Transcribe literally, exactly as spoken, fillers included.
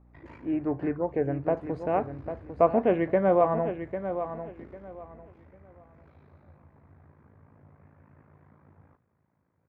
Et donc les banques elles aiment pas trop ça. Par contre là je vais quand même avoir un nom. Je vais quand même avoir un nom.